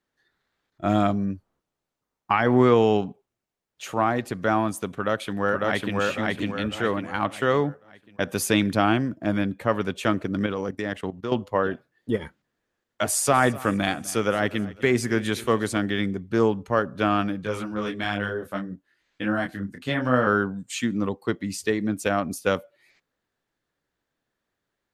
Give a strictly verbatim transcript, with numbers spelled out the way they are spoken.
Um, I will try to balance the production where production I can, where I can intro and outro at the same time, and then cover the chunk in the middle, like the actual build part. Yeah. Aside from that, so that I can basically just focus on getting the build part done. It doesn't really matter if I'm interacting with the camera or shooting little quippy statements out and stuff.